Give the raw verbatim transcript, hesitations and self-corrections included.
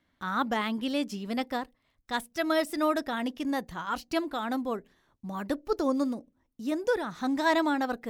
ആ ബാങ്കിലെ ജീവനക്കാർ കസ്റ്റമേഴ്സിനോട് കാണിക്കുന്ന ധാർഷ്ട്യം കാണുമ്പോൾ മടുപ്പ് തോന്നുന്നു. എന്തൊരു അഹങ്കാരമാണവർക്ക്!